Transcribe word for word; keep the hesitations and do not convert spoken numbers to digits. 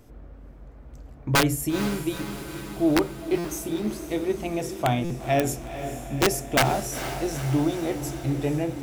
By seeing the code, it seems everything is fine as this class is doing its intended